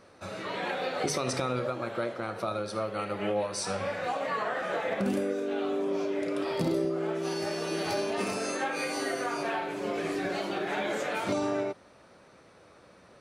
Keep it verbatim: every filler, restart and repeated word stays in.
This one's kind of about my great-grandfather as well, going to war, so...